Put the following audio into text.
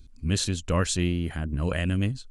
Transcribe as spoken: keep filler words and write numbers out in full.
Missus Darcy had no enemies?